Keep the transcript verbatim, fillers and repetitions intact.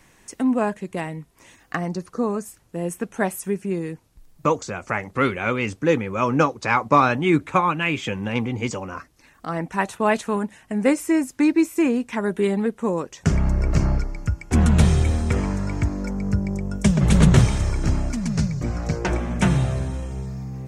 and work again. And, of course, there's the press review. Boxer Frank Bruno is blooming well knocked out by a new carnation named in his honour. I'm Pat Whitehorn, and this is B B C Caribbean Report.